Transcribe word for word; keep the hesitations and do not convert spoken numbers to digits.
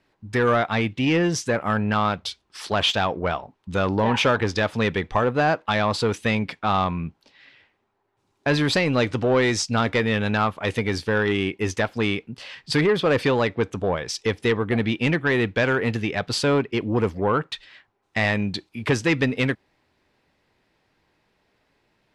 there are ideas that are not fleshed out well. The loan yeah. shark is definitely a big part of that. I also think, um, as you were saying, like the boys not getting in enough, I think is very, is definitely, so here's what I feel like with the boys. If they were going to be integrated better into the episode, it would have worked. And because they've been integrated